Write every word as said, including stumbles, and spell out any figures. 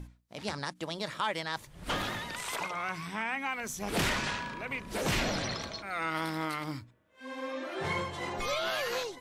Maybe I'm not doing it hard enough. Uh, hang on a second. Let me just... Uh...